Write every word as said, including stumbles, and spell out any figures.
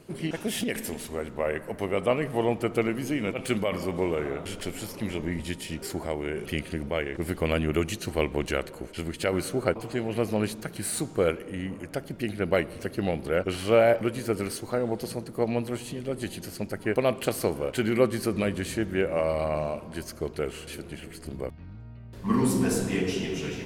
Jakoś nie chcą słuchać bajek opowiadanych, wolą te telewizyjne, na czym bardzo boleję. Życzę wszystkim, żeby ich dzieci słuchały pięknych bajek w wykonaniu rodziców albo dziadków, żeby chciały słuchać. Tutaj można znaleźć takie super i takie piękne bajki, takie mądre, że rodzice też słuchają, bo to są tylko mądrości nie dla dzieci, to są takie ponadczasowe. Czyli rodzic odnajdzie siebie, a dziecko też świetnie się przy tym bawi. Mróz bezpiecznie przeziębiony.